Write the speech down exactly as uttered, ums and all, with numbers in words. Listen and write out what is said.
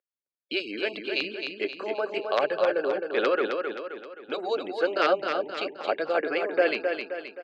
ఈ ఈవెంట్ కి ఎక్కువ మంది ఆటగాళ్లను పిలవరు. నువ్వు నిజంగా మంచి ఆటగాడివై ఉండాలి.